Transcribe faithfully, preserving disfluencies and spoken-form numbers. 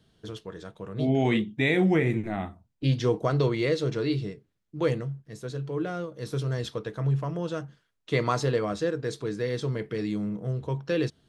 pesos por esa coronita. Uy, de buena. Y yo cuando vi eso, yo dije, bueno, esto es El Poblado, esto es una discoteca muy famosa, ¿qué más se le va a hacer? Después de eso me pedí un, un cóctel.